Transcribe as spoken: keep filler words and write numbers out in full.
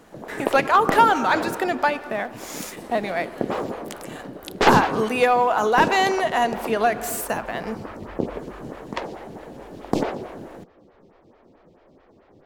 He's like, I'll come. I'm just going to bike there. Anyway, uh, Leo eleven and Felix seven.